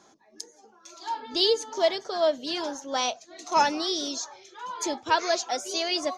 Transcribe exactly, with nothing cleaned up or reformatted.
These critical reviews led Carnegie to publish a series of